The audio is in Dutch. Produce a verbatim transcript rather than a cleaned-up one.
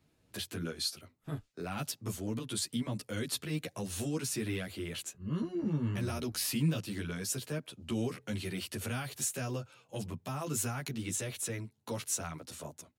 er te luisteren. Huh. Laat bijvoorbeeld dus iemand uitspreken alvorens je reageert. Mm. En laat ook zien dat je geluisterd hebt door een gerichte vraag te stellen of bepaalde zaken die gezegd zijn kort samen te vatten.